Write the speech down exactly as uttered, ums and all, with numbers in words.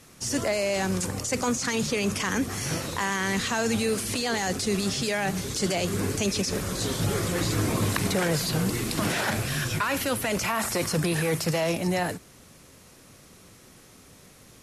Um, second time here in Cannes. Uh, how do you feel uh, to be here today? Thank you so much. Do you want to start? I feel fantastic to be here today. And the